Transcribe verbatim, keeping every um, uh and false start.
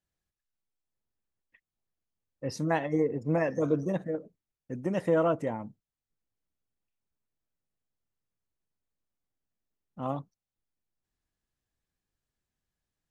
اسمها ايه؟ اسمها، طب اديني خيار، اديني خيارات يا عم. اه.